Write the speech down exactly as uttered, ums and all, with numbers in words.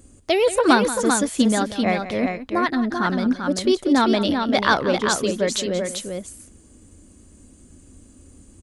There is amongst us a female character, not uncommon, which we denominate the outrageously virtuous.